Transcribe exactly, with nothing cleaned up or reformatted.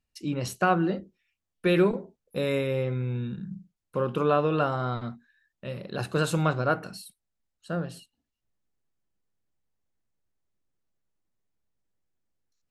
inestable, pero eh, por otro lado la, eh, las cosas son más baratas, ¿sabes?